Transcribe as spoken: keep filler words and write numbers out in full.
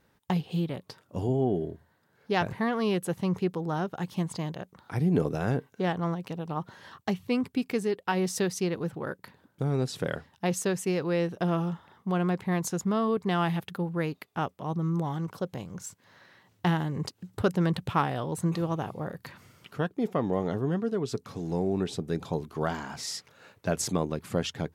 I hate it. Oh. Yeah, apparently it's a thing people love. I can't stand it. I didn't know that. Yeah, I don't like it at all. I think because it, I associate it with work. Oh, that's fair. I associate it with, uh, one of my parents has mowed. Now I have to go rake up all the lawn clippings and put them into piles and do all that work. Correct me if I'm wrong. I remember there was a cologne or something called Grass that smelled like fresh cut